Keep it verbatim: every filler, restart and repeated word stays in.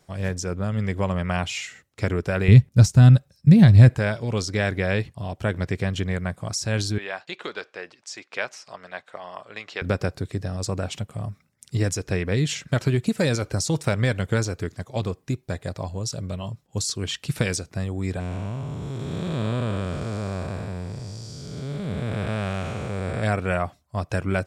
a jegyzetben, mindig valami más került elé. De aztán néhány hete Orosz Gergely, a Pragmatic Engineer-nek a szerzője, kiküldött egy cikket, aminek a linkjét betettük ide az adásnak a jegyzeteibe is, mert hogy ő kifejezetten szoftvermérnök vezetőknek adott tippeket ahhoz ebben a hosszú és kifejezetten jó írásban erre a területre,